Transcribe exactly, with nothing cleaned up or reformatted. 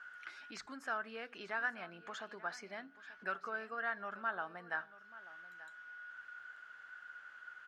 Hizkuntza horiek iraganean inposatu baziren, gaurko egoera normala omen da.